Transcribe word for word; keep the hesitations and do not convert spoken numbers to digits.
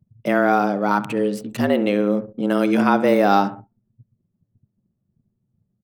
era Raptors, you kind of knew, you know, you have a uh,